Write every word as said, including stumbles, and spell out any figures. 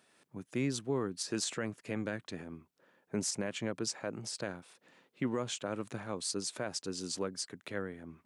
With these words his strength came back to him, and snatching up his hat and staff, he rushed out of the house as fast as his legs could carry him.